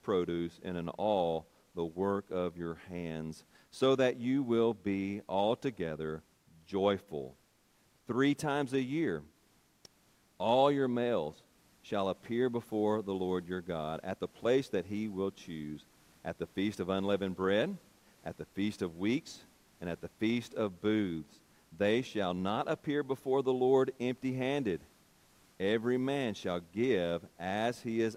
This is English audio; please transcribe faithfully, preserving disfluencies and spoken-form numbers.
produce, and in all the work of your hands, so that you will be altogether joyful. Three times a year, all your males shall appear before the Lord your God at the place that he will choose, at the feast of unleavened bread, at the feast of weeks, and at the feast of booths. They shall not appear before the Lord empty-handed. Every man shall give as he is